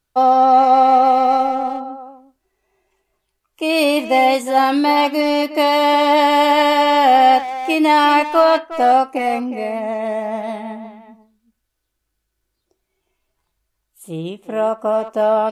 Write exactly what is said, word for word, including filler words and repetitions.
Kérdezzem meg őket, kínálkodtak engem. Szívrakata